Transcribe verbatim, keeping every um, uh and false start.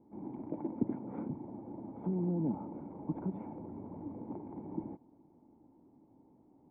수명이 아니야. 어떡하지?